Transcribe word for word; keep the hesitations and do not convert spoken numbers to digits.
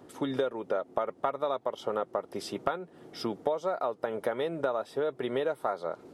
Full de ruta per part de la persona participant suposa el tancament de la seva primera fase.